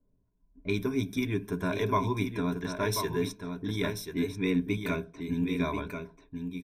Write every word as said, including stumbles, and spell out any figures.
ei tohi kirjutada ebahuvitavatest asjadest liiati veel pikalt ning igavalt.